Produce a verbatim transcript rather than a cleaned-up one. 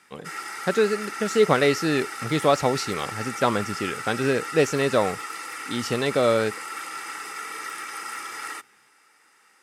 它就是就是一款类似，我们可以说它抄袭嘛，还是这样蛮直接的，反正就是类似那种以前那个